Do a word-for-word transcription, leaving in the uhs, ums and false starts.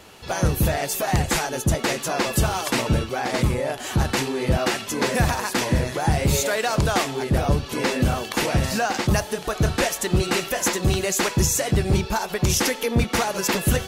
Burn fast, fast, how does take that time of talk? Smoke it right here, I do it, I do it, smoke it right here. Straight up though, I don't do it, no question. Look, nothing but the best of me, invest in me, that's what they said to me. Poverty stricken me, problems conflict.